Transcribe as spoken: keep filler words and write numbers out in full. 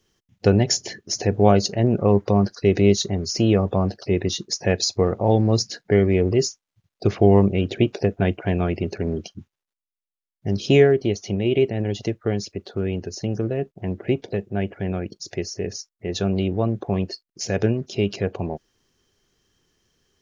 The next stepwise N O bond cleavage and C O bond cleavage steps were almost barrierless to form a triplet nitranoid intermediate. And here the estimated energy difference between the singlet and triplet nitranoid species is only one point seven kilocalorie per mole.